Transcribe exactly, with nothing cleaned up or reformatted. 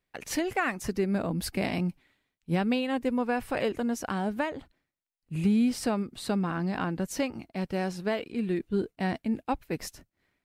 tilgang til det med omskæring. Jeg mener, det må være forældrenes eget valg. Ligesom så mange andre ting er deres valg i løbet af en opvækst.